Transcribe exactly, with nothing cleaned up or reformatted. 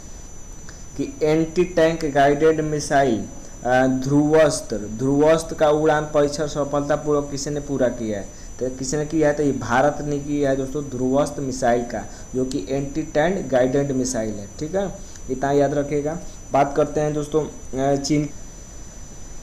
कि anti tank guided missile Dhruvastra Dhruvastra का उड़ान परीक्षण सफलतापूर्वक किसी ने पूरा किया है, तो किसी ने किया है तो ये भारत ने किया है दोस्तों ध्रुवस्त्र मिसाइल का, जो कि एंटी टैंक गाइडेड मिसाइल है। ठीक है, इतना याद रखिएगा। बात करते हैं दोस्तों चीन